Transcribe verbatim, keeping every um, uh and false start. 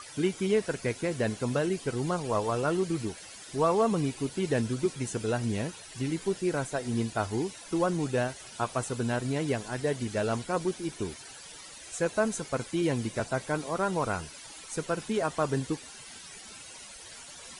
Li Qiye terkekeh dan kembali ke rumah Wawa lalu duduk. Wawa mengikuti dan duduk di sebelahnya, diliputi rasa ingin tahu, "Tuan muda, apa sebenarnya yang ada di dalam kabut itu?" "Setan seperti yang dikatakan orang-orang." "Seperti apa bentuk